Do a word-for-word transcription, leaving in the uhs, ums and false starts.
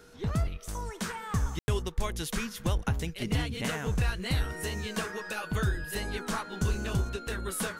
Yikes! Holy cow! You know the parts of speech? Well, I think you do now. And now you know about nouns, and you know about verbs, and you probably know that there are several